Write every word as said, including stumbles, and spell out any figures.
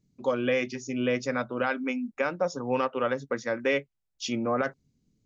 con leche, sin leche, natural. Me encanta hacer jugo natural, especial de chinola